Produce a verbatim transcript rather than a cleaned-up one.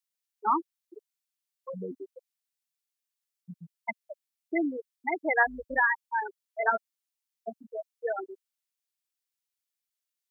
no? Ecco, quindi non è che la natura è la situazione.